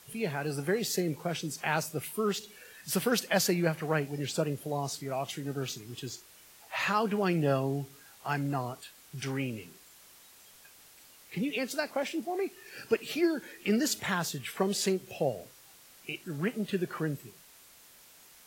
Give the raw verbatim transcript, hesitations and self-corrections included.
Sophia had is the very same questions asked the first, it's the first essay you have to write when you're studying philosophy at Oxford University, which is, how do I know I'm not dreaming? Can you answer that question for me? But here, in this passage from Saint Paul, it, written to the Corinthians,